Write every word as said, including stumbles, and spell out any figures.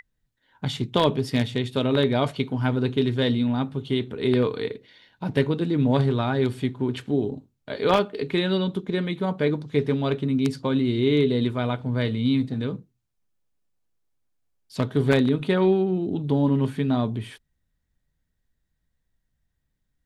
Achei top, assim, achei a história legal. Fiquei com raiva daquele velhinho lá, porque eu, eu- até quando ele morre lá, eu fico, tipo, eu querendo ou não, tu cria meio que um apego, porque tem uma hora que ninguém escolhe ele, aí ele vai lá com o velhinho, entendeu? Só que o velhinho que é o, o dono no final, bicho.